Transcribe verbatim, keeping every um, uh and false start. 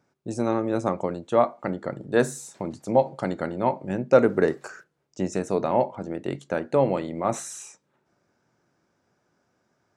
リスナーの皆さんこんにちは、カニカニです。本日もカニカニのメンタルブレイク人生相談を始めていきたいと思います。